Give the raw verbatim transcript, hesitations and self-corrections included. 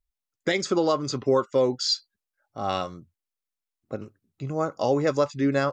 thanks for the love and support, folks. Um, but you know what? All we have left to do now